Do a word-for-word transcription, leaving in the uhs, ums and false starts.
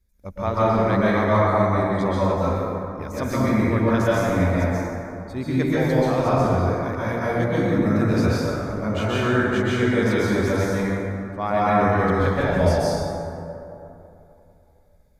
A positive negative outcome is a result of yeah, something maybe more testing against. So you can get false positive. I, I, I agree with this. I'm sure you're sure you guys are testing five or false.